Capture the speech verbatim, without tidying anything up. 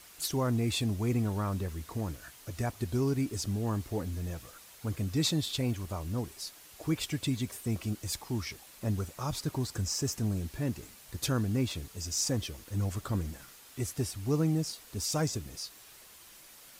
Thanks to our nation waiting around every corner, adaptability is more important than ever. When conditions change without notice, quick strategic thinking is crucial. And with obstacles consistently impending, determination is essential in overcoming them. It's this willingness, decisiveness,